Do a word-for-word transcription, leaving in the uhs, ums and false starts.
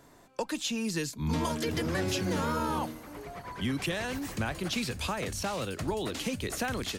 Oka cheese is multi-dimensional. You can mac and cheese it, pie it, salad it, roll it, cake it, sandwich it.